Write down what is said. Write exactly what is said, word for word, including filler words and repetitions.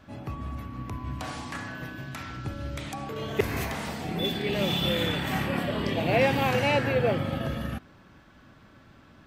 एक किलो से लगाया मांगने आती है बस।